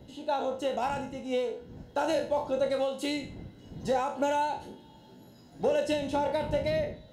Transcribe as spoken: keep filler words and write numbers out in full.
শিকার হচ্ছে ভাড়া দিতে গিয়ে তাদের পক্ষ থেকে বলছি যে আপনারা বলেছেন সরকার থেকে